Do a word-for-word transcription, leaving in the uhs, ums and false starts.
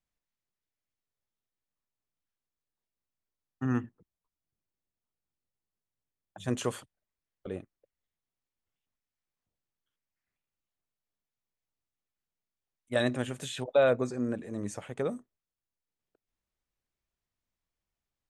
إمم. عشان تشوفها حوالين. يعني أنت ما شُفتش ولا جزء من الأنمي صح كده؟